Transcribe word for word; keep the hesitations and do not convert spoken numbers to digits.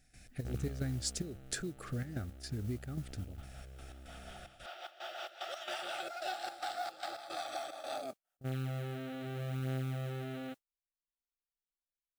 As it is, I'm still too cramped to be comfortable.